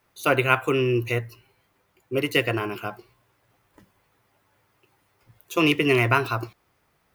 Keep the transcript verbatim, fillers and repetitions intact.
สวัสดีครับคุณเพชรไม่ได้เจอกันนานนะครับช่วงนี้เป็นยังไงบ้างครับ